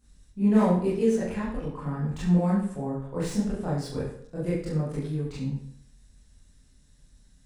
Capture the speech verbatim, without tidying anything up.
You know, it is a capital crime to mourn for or sympathize with a victim of the guillotine.